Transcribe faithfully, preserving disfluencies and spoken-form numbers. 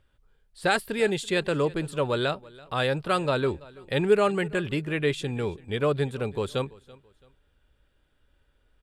శాస్త్రీయ నిశ్చయత లోపించడం వల్ల ఆ యంత్రాంగాలు ఎన్విరాన్మెంటల్ డీగ్రేడేషన్ ను నిరోధించడం కోసం